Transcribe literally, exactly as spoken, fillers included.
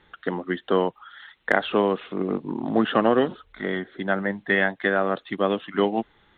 que hemos visto casos muy sonoros que finalmente han quedado archivados y luego